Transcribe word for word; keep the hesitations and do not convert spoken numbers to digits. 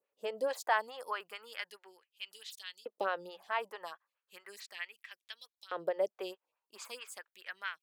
ꯍꯤꯟꯗꯨꯁꯇꯥꯅꯤ ꯑꯣꯏꯒꯅꯤ ꯑꯗꯨꯕꯨ ꯍꯤꯟꯗꯨꯁꯇꯥꯅꯤ ꯄꯥꯝꯃꯤ ꯍꯥꯏꯗꯨꯅ ꯍꯤꯟꯗꯨꯁꯇꯥꯅꯤ ꯈꯛꯇꯃꯛ ꯄꯥꯝꯕ ꯅꯠꯇꯦ, ꯏꯁꯩ ꯁꯛꯄꯤ ꯑꯃ